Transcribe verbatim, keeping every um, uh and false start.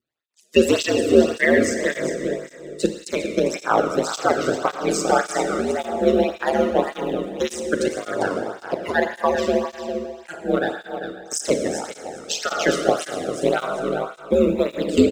Physicians feel very scared to take things out of the structure, but we start saying, you know, really, I don't want to do this particular level. Hepatic function, whatever. Let's take this. Structures, functions, you know, you know. We keep